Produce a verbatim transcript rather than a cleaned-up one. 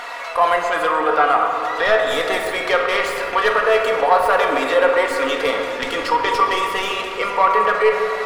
Comments में ज़रूर बताना। तो यार ये थे इस वीक के अपडेट्स। मुझे पता है कि बहुत सारे मेजर अपडेट्स नहीं थे, लेकिन छोटे छोटे ही सही इंपॉर्टेंट अपडेट